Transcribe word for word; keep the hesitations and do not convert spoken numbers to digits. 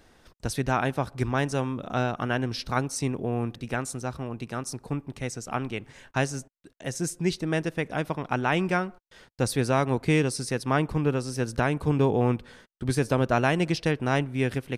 dass wir da einfach gemeinsam äh, an einem Strang ziehen und die ganzen Sachen und die ganzen Kundencases angehen. Heißt es, es ist nicht im Endeffekt einfach ein Alleingang, dass wir sagen, okay, das ist jetzt mein Kunde, das ist jetzt dein Kunde und du bist jetzt damit alleine gestellt. Nein, wir reflektieren